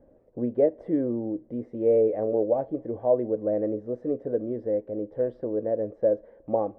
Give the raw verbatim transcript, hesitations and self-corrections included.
we get to D C A and we're walking through Hollywood Land, and he's listening to the music, and he turns to Lynette and says, "Mom,